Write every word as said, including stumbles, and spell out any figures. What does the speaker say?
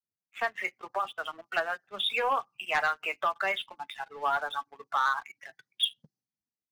s'han fet propostes amb un pla d'actuació i ara el que toca és començar-lo a desenvolupar entre tots.